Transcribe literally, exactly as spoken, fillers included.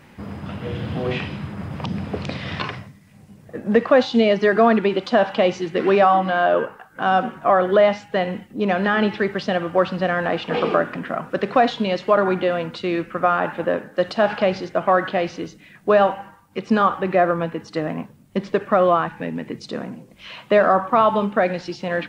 The question is, there are going to be the tough cases that we all know um, are less than, you know, ninety-three percent of abortions in our nation are for birth control. But the question is, what are we doing to provide for the, the tough cases, the hard cases? Well, it's not the government that's doing it. It's the pro-life movement that's doing it. There are problem pregnancy centers